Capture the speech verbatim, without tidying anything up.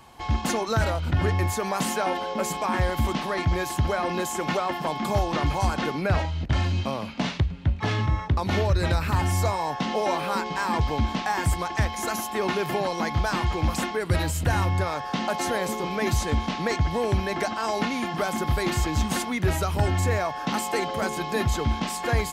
So letter written to myself, aspiring for greatness, wellness, and wealth. I'm cold, I'm hard to melt. Uh. I'm more than a hot song or a hot album. Ask my ex, I still live on like Malcolm. My spirit and style done a transformation. Make room, nigga, I don't need reservations. You sweet as a hotel, I stay presidential. Stains